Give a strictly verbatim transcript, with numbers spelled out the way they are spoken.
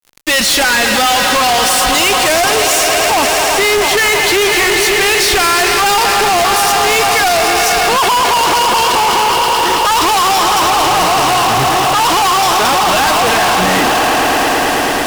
Spitshine Velcro sneakers. Oh, D J Keegan Spitshine Velcro sneakers. Stop laughing at me.